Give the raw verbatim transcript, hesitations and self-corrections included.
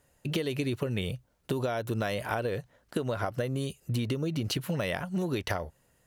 गेलेगिरिफोरनि दुगा-दुनाय आरो गोमोहाबनायनि दिदोमै दिन्थिफुंनाया मुगैथाव।